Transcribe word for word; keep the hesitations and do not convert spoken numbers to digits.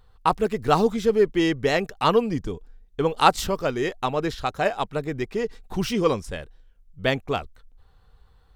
আপনাকে গ্রাহক হিসেবে পেয়ে ব্যাঙ্ক আনন্দিত এবং আজ সকালে আমাদের শাখায় আপনাকে দেখে খুশি হলাম স্যার। Bank clerk